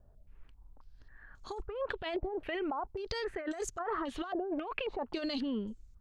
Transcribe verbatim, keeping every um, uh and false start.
હું pink panther ફિલ્મમાં Peter sellers પર હસવાનું રોકી શક્યો નહીં.